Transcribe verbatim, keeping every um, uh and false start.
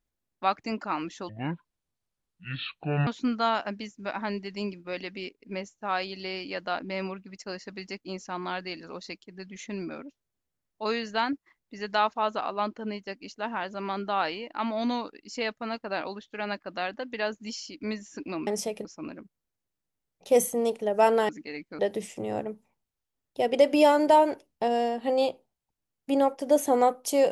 Vaktin kalmış olur. İş konusunda biz bö- hani dediğin gibi böyle bir mesaili ya da memur gibi çalışabilecek insanlar değiliz. O şekilde düşünmüyoruz. O yüzden bize daha fazla alan tanıyacak işler her zaman daha iyi. Ama onu şey yapana kadar, oluşturana kadar da biraz dişimizi sıkmamız Aynı şekilde. gerekiyor sanırım. Kesinlikle ben de Gerekiyor. öyle düşünüyorum. Ya bir de bir yandan e, hani bir noktada sanatçı